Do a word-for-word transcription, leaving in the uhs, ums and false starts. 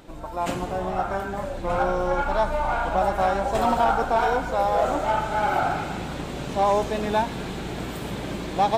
Baklaran na tayo mga tayo, no? So tara, baba na tayo. Sana makabot tayo sa ano? Sa open nila. Lakad